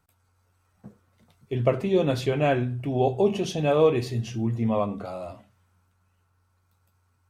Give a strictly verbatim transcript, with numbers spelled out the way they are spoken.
El Partido Nacional tuvo ocho senadores en su última bancada.